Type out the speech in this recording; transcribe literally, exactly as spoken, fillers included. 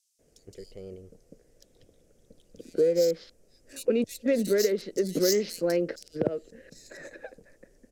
entertaining. British. When you type in British, British slang comes up.